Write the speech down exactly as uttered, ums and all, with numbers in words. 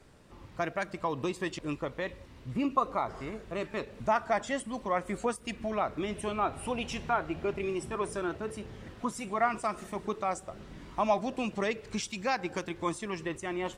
care practic au doisprezece încăperi. Din păcate, repet, dacă acest lucru ar fi fost stipulat, menționat, solicitat de către Ministerul Sănătății, cu siguranță am fi făcut asta. Am avut un proiect câștigat de către Consiliul Județean Iași